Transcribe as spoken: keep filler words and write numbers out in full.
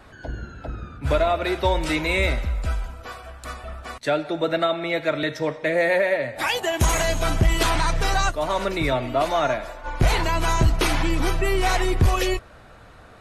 बराबरी तो होंदी नहीं। चल तू बदनामी कर ले छोटे, कहा नहीं आंदा मारे।